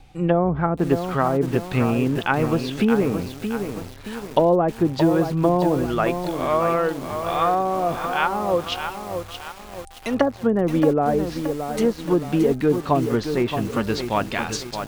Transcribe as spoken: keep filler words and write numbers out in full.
know how to describe the pain I was feeling. All I could do is moan like, oh, oh, ouch. And that's when I realized this would be a good conversation for this podcast.